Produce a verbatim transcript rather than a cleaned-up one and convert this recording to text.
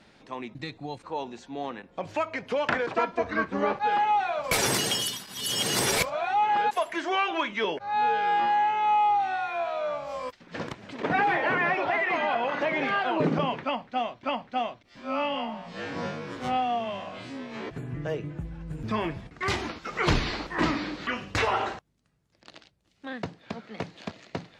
Tony Dick Wolf called this morning. I'm fucking talking and stop fucking interrupting. Oh! What the fuck is wrong with you? Oh! Hey, hey, hey, take it easy. Oh, take it easy. Don't, don't, don't, don't, don't. Oh. Oh. Hey. Tony. You fuck. Come on, open it.